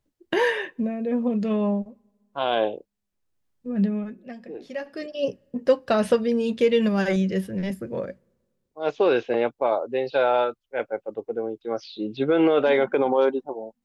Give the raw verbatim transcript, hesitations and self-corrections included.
なるほど。はい。まあでも、なんかで気楽にどっか遊びに行けるのはいいですね、すごい。まあ、そうですね。やっぱ電車使えばやっぱどこでも行きますし、自分の大学の最寄りでも